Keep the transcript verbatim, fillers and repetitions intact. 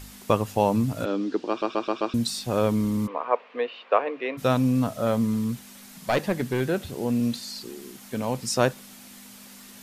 Form ähm, gebracht und ähm, habe mich dahingehend dann ähm, weitergebildet und genau die Zeit